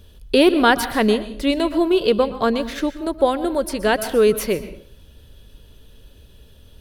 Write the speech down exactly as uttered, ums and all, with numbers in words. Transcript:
এর মাঝখানে তৃণভূমি এবং অনেক শুকনো পর্ণমোচী গাছ রয়েছে।